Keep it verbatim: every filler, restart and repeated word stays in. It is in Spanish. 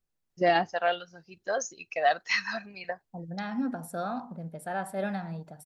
ya cerrar los ojitos y quedarte dormido. Alguna vez me pasó de empezar a hacer una meditación